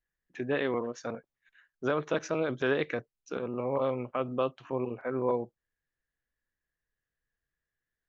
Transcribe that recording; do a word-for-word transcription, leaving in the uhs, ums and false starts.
ابتدائي وثانوي. زي ما قلت لك، سنة ابتدائي كانت اللي هو مرحلة بقى الطفولة الحلوة،